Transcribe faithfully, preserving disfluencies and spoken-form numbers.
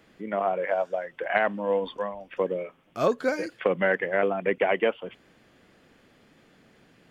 You know how they have like the Admiral's room for the okay for American Airlines. They I guess like,